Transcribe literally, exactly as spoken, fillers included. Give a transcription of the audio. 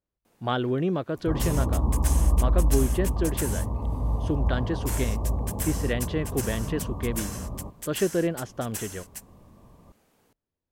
मालवणी म्हाका चडशें नाका. म्हाका गोंयचेंच चडशें जाय. सुंगटांचें सुकें, तिसऱ्यांचें खुब्यांचें सुकेंबी, तशे तरेन आसता आमचें जेवण.